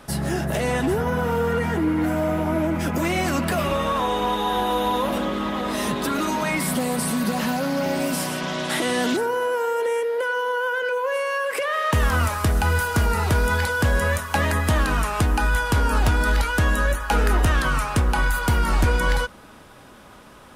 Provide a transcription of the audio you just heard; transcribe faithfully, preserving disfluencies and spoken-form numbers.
And on and on we'll go, through the wastelands, through the highways, and on.